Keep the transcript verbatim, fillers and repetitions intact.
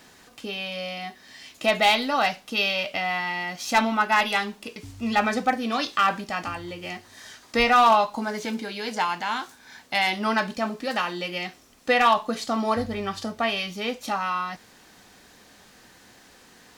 che, che è bello è che eh, siamo magari anche, la maggior parte di noi abita ad Alleghe, però come ad esempio io e Giada eh, non abitiamo più ad Alleghe, però questo amore per il nostro paese ci ha